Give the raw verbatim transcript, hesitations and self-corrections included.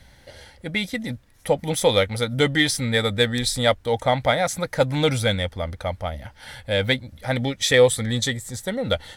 Ya bir iki değil. Toplumsal olarak mesela De Beers'in ya da De Beers'in yaptığı o kampanya aslında kadınlar üzerine yapılan bir kampanya. Ee, ve hani bu şey olsun, linçe gitsin istemiyorum da